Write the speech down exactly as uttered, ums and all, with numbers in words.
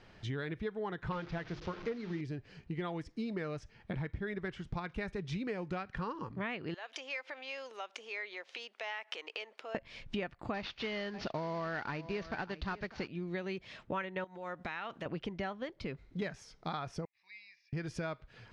And if you ever want to contact us for any reason, you can always email us at Hyperion Adventures Podcast at gmail dot com. Right. We love to hear from you. Love to hear your feedback and input. If you have questions or ideas for other topics that you really want to know more about that we can delve into. Yes. Uh, so please hit us up.